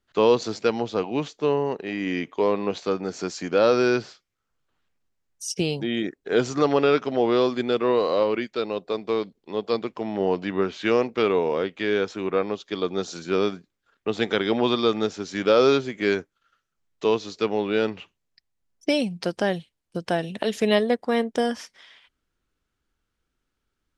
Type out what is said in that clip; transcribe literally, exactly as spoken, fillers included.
todos estemos a gusto y con nuestras necesidades. Sí, Y esa es la manera como veo el dinero ahorita, no tanto, no tanto como diversión, pero hay que asegurarnos que las necesidades, nos encarguemos de las necesidades y que todos estemos bien. sí, total, total. Al final de cuentas,